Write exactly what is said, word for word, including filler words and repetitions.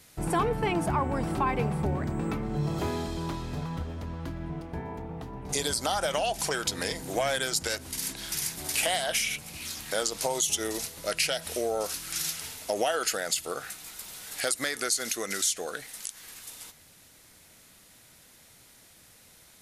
Some things are worth fighting for. It is not at all clear to me why it is that cash, as opposed to a check or a wire transfer, has made this into a news story.